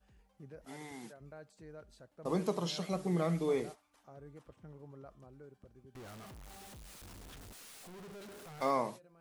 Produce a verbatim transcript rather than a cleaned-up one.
രണ്ടാഴ്ച ചെയ്താൽ ശക്തമായ ആരോഗ്യ പ്രശ്നങ്ങൾക്കുമുള്ള നല്ലൊരു പ്രതിവിധിയാണ്. കൂടുതൽ